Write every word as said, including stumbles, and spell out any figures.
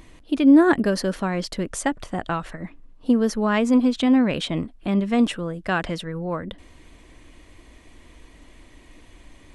He did not go so far as to accept that offer. He was wise in his generation and eventually got his reward.